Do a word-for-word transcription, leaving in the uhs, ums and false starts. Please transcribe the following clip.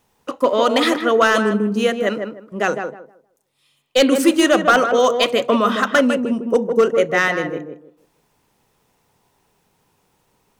ko o nehrata wandu ndu jiyaten ngal e ndu fijira bal o ete omo haɓani ɗum ɓoggol e dande nde